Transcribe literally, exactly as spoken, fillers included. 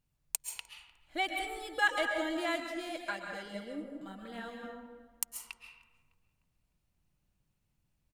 Ɣletinyigba etɔ̃lia dzie agbe le wu mamlɛawo.